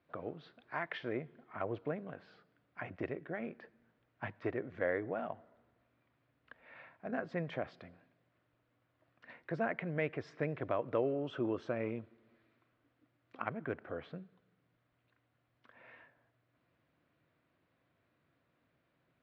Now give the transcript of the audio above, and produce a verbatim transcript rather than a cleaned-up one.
goes, actually, I was blameless. I did it great. I did it very well. And that's interesting, because that can make us think about those who will say, I'm a good person.